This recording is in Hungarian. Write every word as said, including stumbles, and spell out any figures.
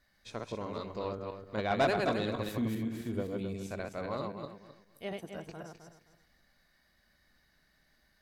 És akkor onnantól megáll. Bár nem tudom, hogy a fű-füve mi szerepe van. Érthetetlen.